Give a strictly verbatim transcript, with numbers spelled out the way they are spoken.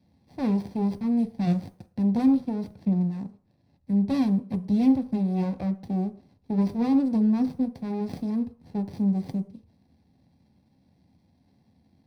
First he was only theft, and then he was criminal. And then, at the end of a year or two, he was one of the most notorious young folks in the city.